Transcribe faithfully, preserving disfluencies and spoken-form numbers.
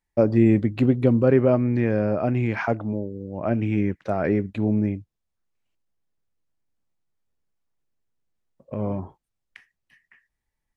دي بتجيب الجمبري بقى من انهي حجمه وانهي بتاع ايه بتجيبه منين؟ اه.